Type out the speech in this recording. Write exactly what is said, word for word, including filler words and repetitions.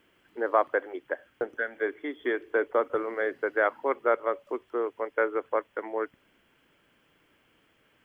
ne va permite. Suntem deschiși și este, toată lumea este de acord, dar v-am spus, contează foarte mult